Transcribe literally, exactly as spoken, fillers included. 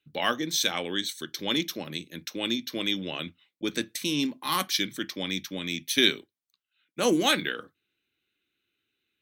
bargain salaries for twenty twenty and twenty twenty-one with a team option for twenty twenty-two. No wonder